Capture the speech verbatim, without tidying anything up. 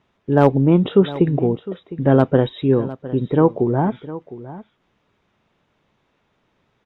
L'augment sostingut de la pressió intraocular